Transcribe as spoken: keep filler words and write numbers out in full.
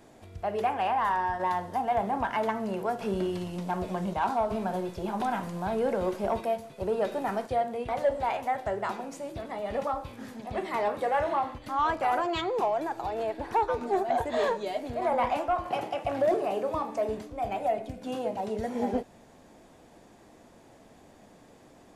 Tại vì đáng lẽ là là đáng lẽ là nếu mà ai lăn nhiều quá thì nằm một mình thì đỡ hơn, nhưng mà tại vì chị không có nằm ở dưới được thì ok, thì bây giờ cứ nằm ở trên đi. Nãy lưng là em đã tự động bắn xí chỗ này rồi đúng không? Em rất hài lòng chỗ đó đúng không? Thôi chỗ đó ngắn ngủn là tội nghiệp đó. Không, em sẽ bị dễ thì cái này là em có em em em muốn vậy đúng không? Tại vì cái này nãy giờ là chưa chia rồi, tại vì lưng là